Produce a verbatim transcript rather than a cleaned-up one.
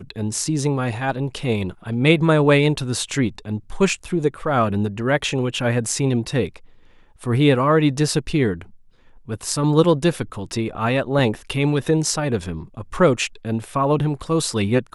and seizing my hat and cane, I made my way into the street and pushed through the crowd in the direction which I had seen him take, for he had already disappeared. With some little difficulty, I at length came within sight of him, approached, and followed him closely, yet